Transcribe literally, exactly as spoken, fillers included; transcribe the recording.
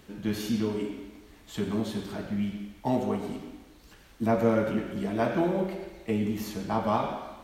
de Siloé. Ce nom se traduit « envoyé ». L'aveugle y alla donc, et il se lava,